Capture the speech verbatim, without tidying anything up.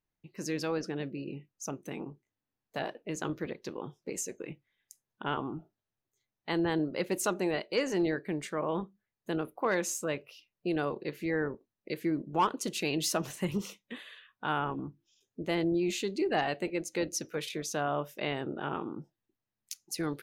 because there's always going to be something that is unpredictable, basically. Um, and then if it's something that is in your control, then of course, like, you know, if you're, if you want to change something, um, then you should do that. I think it's good to push yourself and, um, to